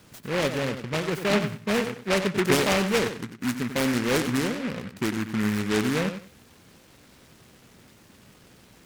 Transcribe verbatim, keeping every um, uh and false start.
Yeah, Dennis, about yourself? Well, where can people so, find you? You can find me right here on Cable Community Radio.